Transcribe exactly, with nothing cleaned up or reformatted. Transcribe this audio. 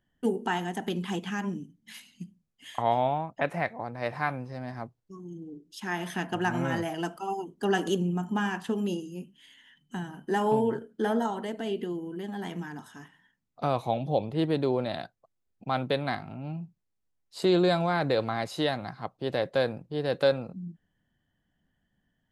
ดูไปก็จะเป็นไททัน อ๋อ Attack on Titan ใช่ไหมครับอืมใช่ค่ะอืกำลังมาแรงมแล้วก็กำลังอินมากๆช่วงนี้อ่าแล้วอ๋อ แล้วเราได้ไปดูเรื่องอะไรมาเหรอคะเออของผมที่ไปดูเนี่ยมันเป็นหนังชื่อเรื่องว่า The Martian นะครับพี่ไตเติ้ลพี่ไตเติ้ลอืม